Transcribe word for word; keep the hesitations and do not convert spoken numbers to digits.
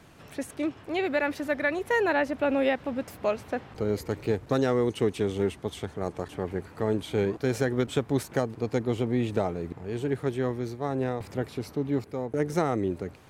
Wszystkim. Nie wybieram się za granicę, na razie planuję pobyt w Polsce. To jest takie wspaniałe uczucie, że już po trzech latach człowiek kończy. To jest jakby przepustka do tego, żeby iść dalej. A jeżeli chodzi o wyzwania w trakcie studiów, to egzamin taki.